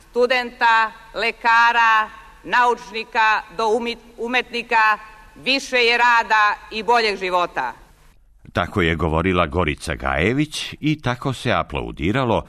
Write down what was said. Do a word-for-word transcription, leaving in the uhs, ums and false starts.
studenta, lekara, naučnika do umetnika, više je rada i boljeg života. Tako je govorila Gorica Gajević i tako se aplaudiralo